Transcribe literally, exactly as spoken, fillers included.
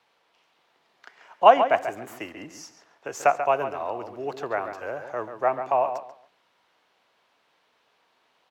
Are you better than Thebes, that sat by the Nile with water round her, her rampart